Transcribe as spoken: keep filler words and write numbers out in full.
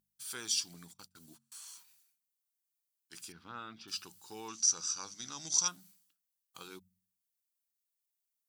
נפש ומנוחת הגוף. וכיוון שיש לו כל צרכיו מן המוכן, הרי